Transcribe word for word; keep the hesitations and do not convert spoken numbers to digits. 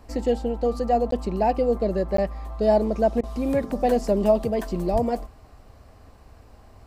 Situation होता है उससे ज़्यादा तो चिल्ला के वो कर देता है। तो यार मतलब अपने टीममेट को पहले समझाओ कि भाई चिल्लाओ मत।